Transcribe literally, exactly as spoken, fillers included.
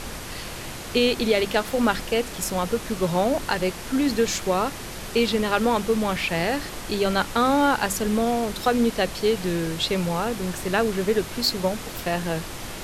Et il y a les Carrefour Market qui sont un peu plus grands, avec plus de choix et généralement un peu moins cher. Et il y en a un à seulement trois minutes à pied de chez moi, donc c'est là où je vais le plus souvent pour faire